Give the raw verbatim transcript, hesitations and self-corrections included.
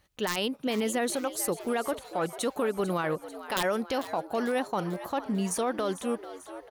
client মেনেজাৰজনক চকুৰ আগত সহ্য কৰিব নোৱাৰো কাৰণ তেওঁ সকলোৰে সন্মুখত নিজৰ দলটোৰ